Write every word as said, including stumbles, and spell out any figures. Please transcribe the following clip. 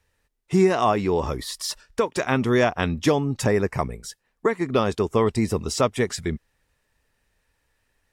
Here are your hosts, Doctor Andrea and John Taylor Cummings, recognised authorities on the subjects of